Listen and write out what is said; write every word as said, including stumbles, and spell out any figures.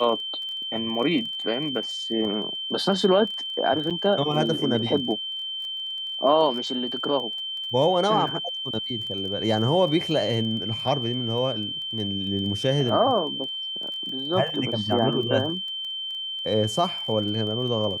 كان مريض فاهم، بس بس نفس الوقت عارف انت هو ال- هدفه اللي نبيل. تحبه، اه مش اللي تكرهه. وهو نوعا ما هدفه نبيل، خلي بالك، يعني هو بيخلق إن الحرب دي من هو ال- من للمشاهد المحب. اه بس هل بالظبط اللي كان بس يعني بيعمله ده فاهم. آه، صح ولا اللي كان بيعمله ده غلط؟